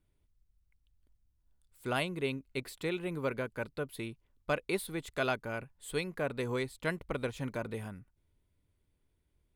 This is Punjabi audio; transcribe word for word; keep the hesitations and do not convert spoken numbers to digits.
ਫਲਾਇੰਗ ਰਿੰਗ ਇੱਕ ਸਟਿੱਲ ਰਿੰਗ ਵਰਗਾ ਕਰਤਬ ਸੀ, ਪਰ ਇਸ ਵਿੱਚ ਕਲਾਕਾਰ ਸਵਿੰਗ ਕਰਦੇ ਹੋਏ ਸਟੰਟ ਪ੍ਰਦਰਸ਼ਨ ਕਰਦੇ ਹਨ।